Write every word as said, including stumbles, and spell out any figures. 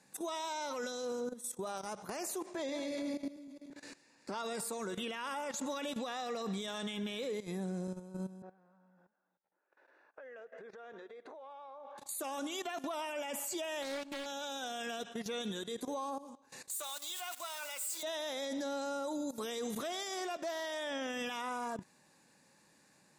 Soir le soir après souper, traversons le village pour aller voir leur bien-aimé. Le plus jeune des trois s'en y va voir la sienne. Le plus jeune des trois s'en y va voir la sienne. Ouvrez, ouvrez la belle.